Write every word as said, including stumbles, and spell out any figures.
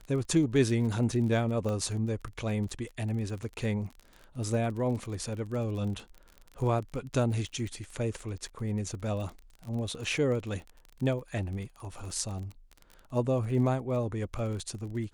They were too busy in hunting down others whom they proclaimed to be enemies of the king, as they had wrongfully said of Roland, who had but done his duty faithfully to Queen Isabella, and was assuredly no enemy of her son, although he might well be opposed to the weak